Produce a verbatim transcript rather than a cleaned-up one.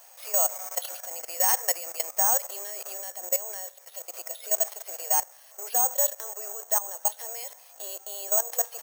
de sostenibilitat mediambiental i una, i una, també una certificació d'accessibilitat. Nosaltres hem volgut dar una passa més i, i l'hem classificat